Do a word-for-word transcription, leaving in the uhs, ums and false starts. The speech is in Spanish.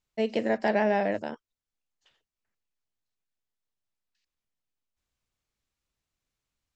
hay que tratarla, la verdad.